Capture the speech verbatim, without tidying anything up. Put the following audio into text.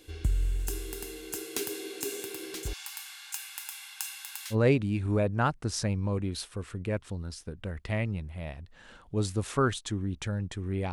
A lady who had not the same motives for forgetfulness that D'Artagnan had was the first to return to reality.